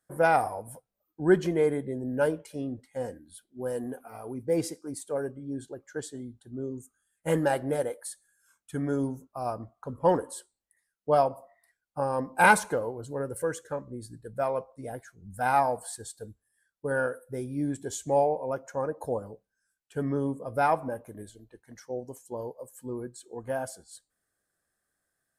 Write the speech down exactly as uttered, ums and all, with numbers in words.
valve originated in the nineteen tens when uh, we basically started to use electricity to move and magnetics to move um, components. Well, um, ASCO was one of the first companies that developed the actual valve system, where they used a small electronic coil to move a valve mechanism to control the flow of fluids or gases.